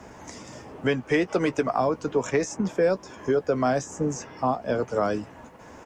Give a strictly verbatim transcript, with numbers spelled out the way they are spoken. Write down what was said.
Wenn Peter mit dem Auto durch Hessen fährt, hört er meistens H R drei.